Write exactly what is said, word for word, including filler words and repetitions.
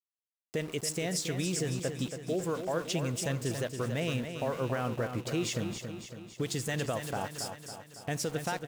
then it stands to reason that the overarching incentives that remain are around reputation, which is then about facts. And so the fact